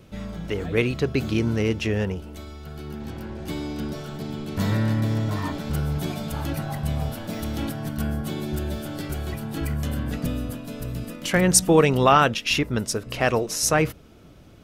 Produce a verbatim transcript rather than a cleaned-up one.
They're ready to begin their journey. Transporting large shipments of cattle safely